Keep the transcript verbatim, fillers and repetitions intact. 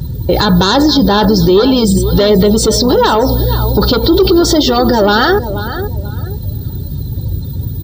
A base de dados deles deve ser surreal, porque tudo que você joga lá